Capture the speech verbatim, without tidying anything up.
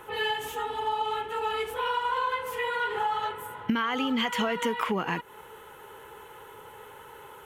Marlin hat heute Chor.